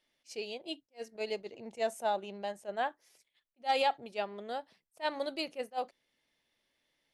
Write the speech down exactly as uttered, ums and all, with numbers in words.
şeyin. İlk kez böyle bir imtiyaz sağlayayım ben sana. Bir daha yapmayacağım bunu. Sen bunu bir kez daha oku.